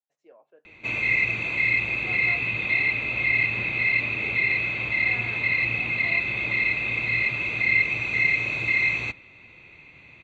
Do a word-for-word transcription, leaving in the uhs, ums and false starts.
Ja, för att det